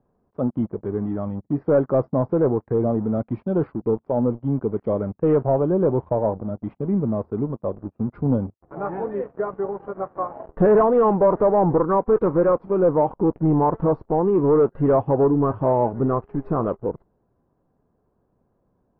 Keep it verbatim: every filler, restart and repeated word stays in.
Ծնկի կբերեն Իրանին։ Իսրայել կասնասել է, որ Թեհրանի բնակիչները շուտով ծանր գին կվճարեն, թեև հավելել է, որ խաղաղ բնակիչներին վնասելու մտադրություն չունեն։ Թեհրանի ամբարտավան բռնապետը վերածվել է վաղկոտ մի մարդասպանի, որը թիրախավորում է խաղաղ բնակչությանը։